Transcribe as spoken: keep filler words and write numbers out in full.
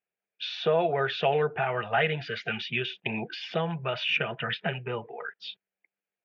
So were solar power lighting systems used in some bus shelters and billboards.